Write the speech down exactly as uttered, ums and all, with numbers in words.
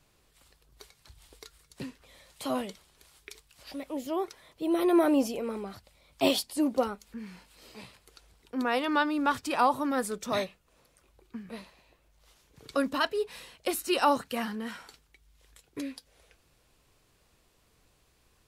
Toll. Schmecken so, wie meine Mami sie immer macht. Echt super. Meine Mami macht die auch immer so toll. Und Papi isst die auch gerne.